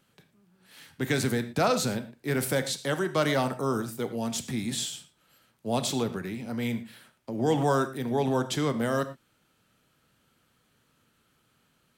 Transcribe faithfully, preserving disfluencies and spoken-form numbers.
Because if it doesn't, it affects everybody on earth that wants peace, wants liberty. I mean, World War in World War Two, America